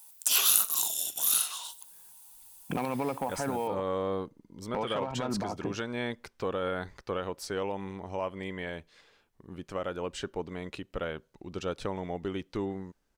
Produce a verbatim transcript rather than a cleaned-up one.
Na mňa bolo ako Jasné, hajlo... Sme teda občianske združenie, ktoré, ktorého cieľom hlavným je vytvárať lepšie podmienky pre udržateľnú mobilitu.